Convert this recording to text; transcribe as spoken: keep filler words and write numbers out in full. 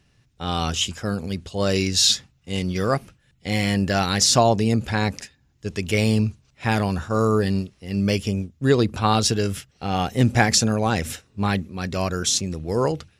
Uh, she currently plays in Europe, and uh, I saw the impact that the game had on her in, in making really positive uh, impacts in her life. My my daughter's seen the world.